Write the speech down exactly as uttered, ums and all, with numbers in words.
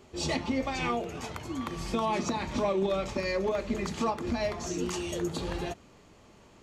Check him out. Nice acro work there, working his front pegs.